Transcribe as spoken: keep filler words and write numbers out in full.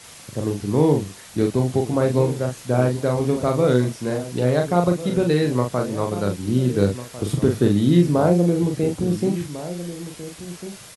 Também de novo, e eu tô um pouco mais longe da cidade da onde eu tava antes, né? E aí acaba que, beleza, uma fase nova da vida, tô super feliz, mas ao mesmo tempo eu sempre...